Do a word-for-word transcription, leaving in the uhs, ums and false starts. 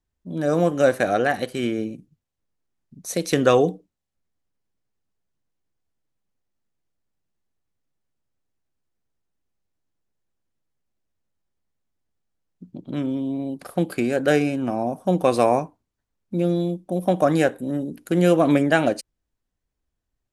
Nếu một người phải ở lại thì sẽ chiến đấu. Ừm, không khí ở đây nó không có gió nhưng cũng không có nhiệt, ừm, cứ như bọn mình đang ở